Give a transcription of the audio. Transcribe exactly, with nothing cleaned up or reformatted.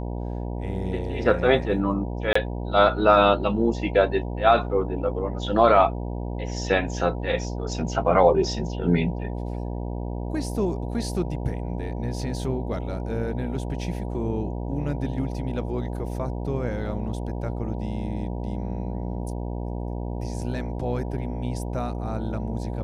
E... Esattamente, non, cioè, la, la, la musica del teatro, della colonna sonora è senza testo, senza parole essenzialmente. Questo, questo dipende, nel senso, guarda, eh, nello specifico uno degli ultimi lavori che ho fatto era uno spettacolo di, di, di slam poetry mista alla musica